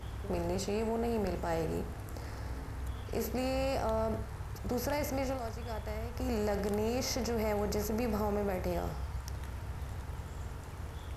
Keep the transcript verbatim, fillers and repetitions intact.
मिलनी चाहिए वो नहीं मिल पाएगी। इसलिए दूसरा इसमें जो लॉजिक आता है कि लग्नेश जो है वो जैसे भी भाव में बैठेगा